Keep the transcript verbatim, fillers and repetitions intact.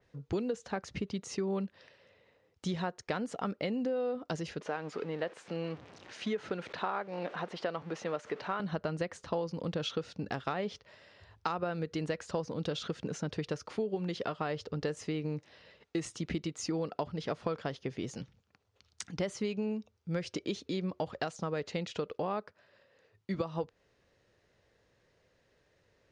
Bundestagspetition, die hat ganz am Ende, also ich würde sagen, so in den letzten vier, fünf Tagen hat sich da noch ein bisschen was getan, hat dann sechstausend Unterschriften erreicht. Aber mit den sechstausend Unterschriften ist natürlich das Quorum nicht erreicht und deswegen ist die Petition auch nicht erfolgreich gewesen. Deswegen möchte ich eben auch erstmal bei change Punkt org überhaupt